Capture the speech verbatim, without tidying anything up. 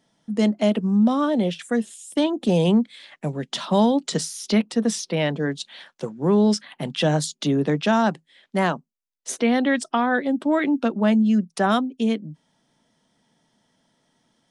been admonished for thinking, and we're told to stick to the standards, the rules, and just do their job. Now, standards are important, but when you dumb it